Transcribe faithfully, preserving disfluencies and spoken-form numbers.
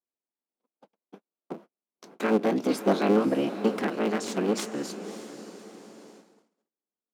Cantantes de renombre y carreras solistas.